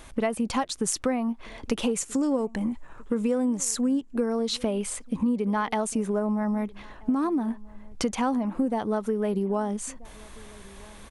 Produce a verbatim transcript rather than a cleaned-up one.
but as he touched the spring, the case flew open, revealing the sweet, girlish face. It needed not Elsie's low-murmured, "Mama," to tell him who that lovely lady was.